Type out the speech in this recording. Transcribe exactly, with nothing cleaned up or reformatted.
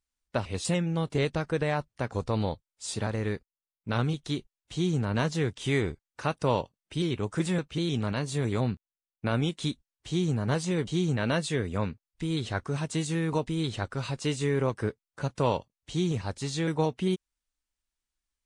たヘシェンの邸宅であったことも知られる。並木 ピーななじゅうきゅう、加藤 ピーろくじゅう、ピーななじゅうよん。並木 ピーななじゅう、ピーななじゅうよん、ピーひゃくはちじゅうご、ピーひゃくはちじゅうろく、加藤 ピーはちじゅうご、ピー